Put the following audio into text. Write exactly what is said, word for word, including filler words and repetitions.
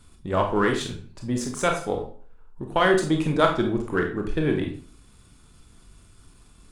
The operation, to be successful, required to be conducted with great rapidity.